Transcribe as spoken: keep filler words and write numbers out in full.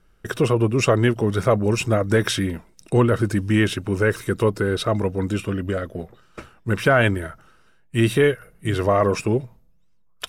εκτός από τον Ντούσαν Ιβκοβιτς δεν θα μπορούσε να αντέξει όλη αυτή την πίεση που δέχτηκε τότε σαν προπονητής του Ολυμπιακού. Με ποια έννοια? Είχε εις βάρος του